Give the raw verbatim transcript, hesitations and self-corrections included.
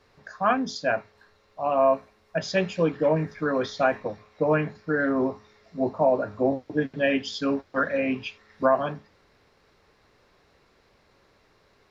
concept of essentially going through a cycle, going through, we'll call it a golden age, silver age run.